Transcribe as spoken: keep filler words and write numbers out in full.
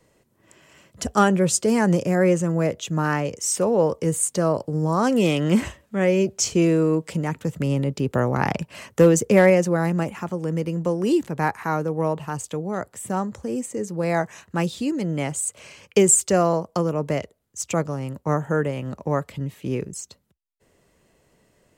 to understand the areas in which my soul is still longing, right, to connect with me in a deeper way. Those areas where I might have a limiting belief about how the world has to work. Some places where my humanness is still a little bit struggling or hurting or confused.